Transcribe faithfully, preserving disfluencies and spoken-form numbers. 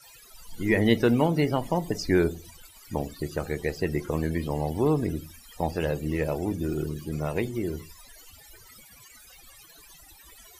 Il y a eu un étonnement des enfants parce que, bon, c'est sûr que Cassel des cornemuses on en voit, mais je pense à la vieille roue de, de Marie. Euh,